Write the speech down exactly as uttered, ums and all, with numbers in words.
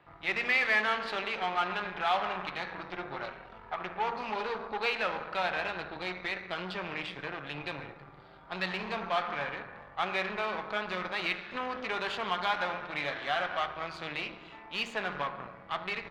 எதுவுமே வேணாம்னு சொல்லி அவங்க அண்ணன் ராவணன் கிட்ட கொடுத்துட்டு போறாரு. அப்படி போகும்போது குகையில உட்காராரு. அந்த குகை பேர் கஞ்ச முனீஸ்வரர். ஒரு லிங்கம் இருக்கு. அந்த லிங்கம் பாக்குறாரு. அங்க இருந்த உட்காந்தவர் தான் எட்நூத்தி இருபது வருஷம் மகாதவம் புரியாரு. யாரை பார்க்கணும்னு சொல்லி ஈசனை பார்க்கணும். அப்படி இருக்கு